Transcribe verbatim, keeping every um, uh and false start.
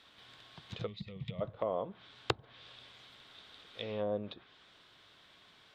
toso dot com, and